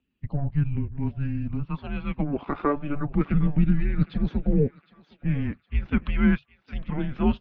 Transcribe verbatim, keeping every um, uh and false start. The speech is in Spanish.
Y como que lo- los de los de Estados Unidos son como, jaja, mira, no puedes creer que me viene bien. Y los chicos son como eh, quince pibes sincronizados